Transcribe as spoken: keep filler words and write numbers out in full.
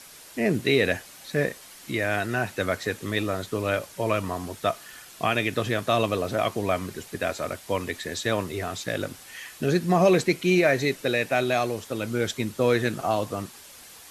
En tiedä. Se jää nähtäväksi, että millainen se tulee olemaan, mutta ainakin tosiaan talvella se akulämmitys pitää saada kondikseen. Se on ihan selvä. No sitten mahdollisesti Kia esittelee tälle alustalle myöskin toisen auton,